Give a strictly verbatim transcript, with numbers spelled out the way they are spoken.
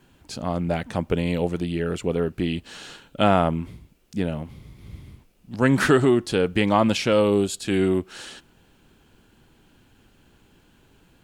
on that company over the years, whether it be, um, you know, ring crew to being on the shows to